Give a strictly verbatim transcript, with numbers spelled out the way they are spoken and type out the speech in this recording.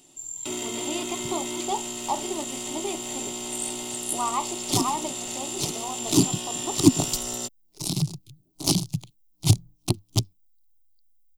واللي هي كانت موجودة قبل ما البنسلين يتخلق، وعاشت في العالم المثالي اللي هو المدينة الفاضلة.